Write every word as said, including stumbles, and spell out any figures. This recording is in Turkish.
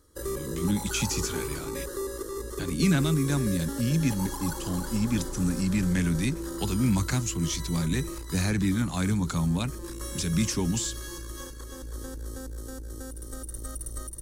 Böyle içi titrer yani. Yani inanan inanmayan iyi bir ton, iyi bir tını, iyi bir melodi, o da bir makam sonuç itibariyle ve her birinin ayrı makamı var. Mesela birçoğumuz